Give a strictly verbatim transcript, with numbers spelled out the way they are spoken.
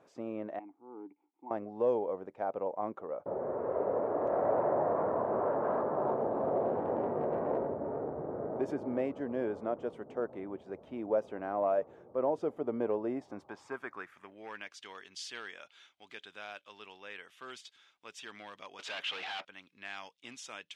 seen and heard flying low over the capital, Ankara. This is major news, not just for Turkey, which is a key Western ally, but also for the Middle East and specifically for the war next door in Syria. We'll get to that a little later. First, let's hear more about what's actually happening now inside